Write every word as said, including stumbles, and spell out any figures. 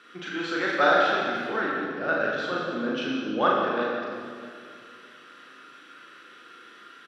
introduce, I guess, but actually before I do that, I just wanted to mention one event